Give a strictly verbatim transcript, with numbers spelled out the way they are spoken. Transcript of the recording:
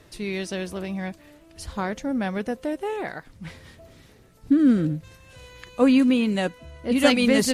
two years I was living here, it's hard to remember that they're there. Hmm. Oh, you mean the... It's you don't like mean this,